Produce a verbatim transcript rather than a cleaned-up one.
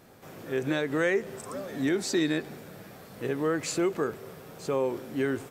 Isn't that great? Brilliant. You've seen it. It works super. So you're